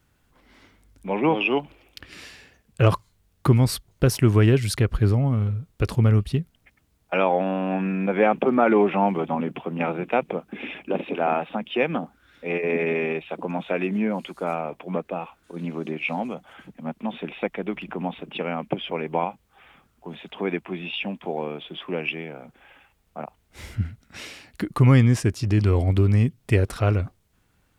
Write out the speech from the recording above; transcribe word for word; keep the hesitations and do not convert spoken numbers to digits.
Bonjour. Bonjour. Alors, comment se passe le voyage jusqu'à présent? Euh, Pas trop mal aux pieds? Alors, on avait un peu mal aux jambes dans les premières étapes. Là, c'est la cinquième et ça commence à aller mieux, en tout cas pour ma part, au niveau des jambes. Et maintenant, c'est le sac à dos qui commence à tirer un peu sur les bras. Donc, on essaie de trouver des positions pour euh, se soulager. euh, Voilà. Que- Comment est née cette idée de randonnée théâtrale?